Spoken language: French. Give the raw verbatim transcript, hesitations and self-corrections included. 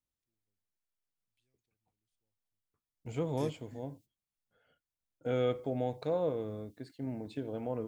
pour bien dormir le soir, quoi. Je vois, Et je vois. Euh, pour mon cas, euh, qu'est-ce qui me motive vraiment le